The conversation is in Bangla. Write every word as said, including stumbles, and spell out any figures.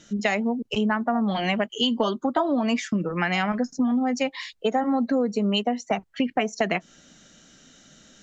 যাই হোক এই নামটা আমার মনে নেই, বাট এই গল্পটাও অনেক সুন্দর। মানে আমার কাছে মনে হয় যে এটার মধ্যে ওই যে মেয়েটার স্যাক্রিফাইসটা দেখ